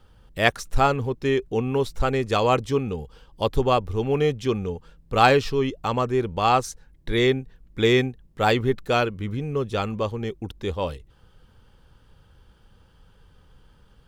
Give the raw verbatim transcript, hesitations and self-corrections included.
এক স্থান হতে অন্য স্থানে যাওয়ার জন্য অথবা ভ্রমণের জন্য প্রায়শই আমাদের বাস, ট্রেন, প্লেন, প্রাইভেট কার বিভিন্ন যানবাহনে উঠতে হয়